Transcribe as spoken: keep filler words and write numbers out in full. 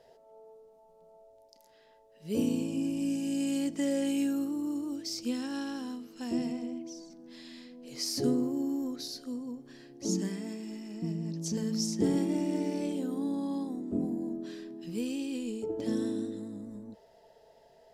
Віддаюсь я весь Ісусу, серце все Йому віддам.